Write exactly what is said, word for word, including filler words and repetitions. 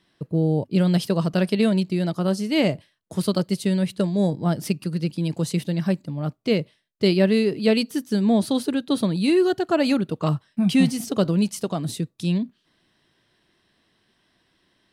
こういろんな人が働けるようにというような形で子育て中の人もまあ積極的にこうシフトに入ってもらってでやるやりつつも、そうするとその夕方から夜とか休日とか土日とかの出勤